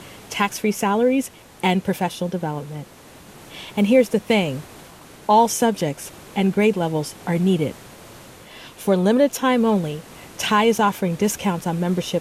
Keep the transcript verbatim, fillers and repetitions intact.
tax-free salaries, and professional development. And here's the thing, all subjects and grade levels are needed. For a limited time only, T I E is offering discounts on membership